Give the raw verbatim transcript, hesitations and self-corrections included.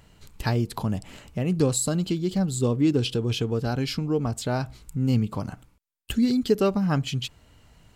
تایید کنه. یعنی داستانی که یکم زاویه داشته باشه با طرحشون رو مطرح نمی‌کنن. توی این کتاب همچین